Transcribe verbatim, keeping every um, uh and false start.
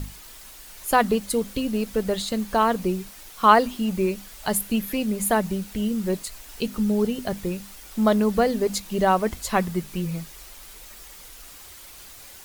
ਸਾਡੇ ਚੋਟੀ ਦੇ ਪ੍ਰਦਰਸ਼ਨਕਾਰ ਦੇ ਹਾਲ ਹੀ ਦੇ ਅਸਤੀਫੇ ਨੇ ਸਾਡੀ ਟੀਮ ਵਿੱਚ ਇੱਕ ਮੋਰੀ ਅਤੇ ਮਨੋਬਲ ਵਿੱਚ ਗਿਰਾਵਟ ਛੱਡ ਦਿੱਤੀ ਹੈ।